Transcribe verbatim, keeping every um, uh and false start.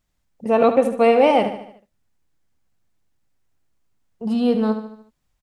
Es algo que se puede ver. Y no.